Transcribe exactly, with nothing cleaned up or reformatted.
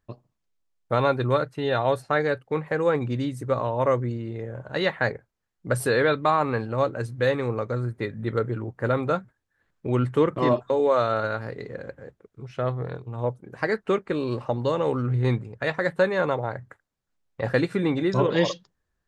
فانا دلوقتي عاوز حاجه تكون حلوه، انجليزي بقى، عربي، اي حاجه. بس ابعد بقى عن اللي هو الاسباني ولا جازة دي بابل والكلام ده، والتركي اللي اه. هو مش عارف اللي هو حاجات التركي الحمضانه والهندي. اي حاجه تانية انا معاك، يعني خليك في الانجليزي طب والعربي. قشطة.